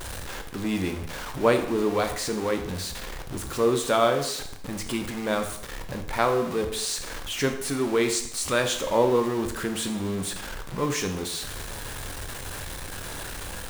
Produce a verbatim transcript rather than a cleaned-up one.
bleeding, white with a waxen whiteness, with closed eyes and gaping mouth and pallid lips, stripped to the waist, slashed all over with crimson wounds, motionless.